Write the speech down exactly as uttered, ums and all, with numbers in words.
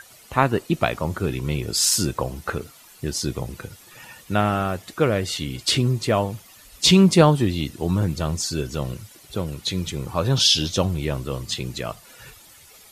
他的一百公克里面有四公克，有四公克。那过来是青椒，青椒就是我们很常吃的这种这种青椒，好像时钟一样这种青椒。